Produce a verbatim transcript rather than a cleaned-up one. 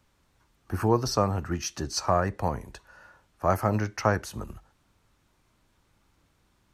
Before the sun had reached its high point, five hundred tribesmen